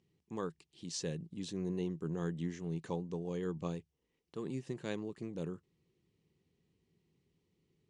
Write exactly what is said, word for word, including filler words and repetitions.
"Mark," he said, using the name Bernard usually called the lawyer by, "don't you think I am looking better?"